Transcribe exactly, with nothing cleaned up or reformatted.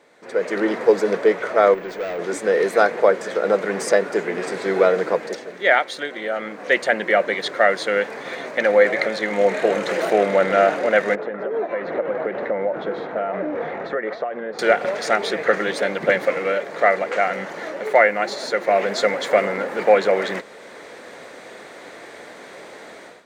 twenty really pulls in the big crowd as well, doesn't it? Is that quite another incentive really to do well in the competition? Yeah, absolutely. Um, they tend to be our biggest crowd, so it, in a way it becomes even more important to perform when uh, when everyone turns up and pays a couple of quid to come and watch us. Um, it's really exciting. It's, a, it's an absolute privilege then to play in front of a crowd like that, and the Friday nights so far have been so much fun, and the, the boys always enjoy.